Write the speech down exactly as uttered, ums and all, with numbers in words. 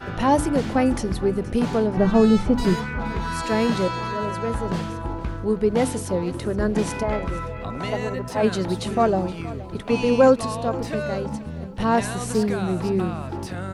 Passing acquaintance with the people of the holy city, strangers as well as residents, will be necessary to an understanding of some of the pages which follow. It will be well to stop at the gate and pass the scene in review.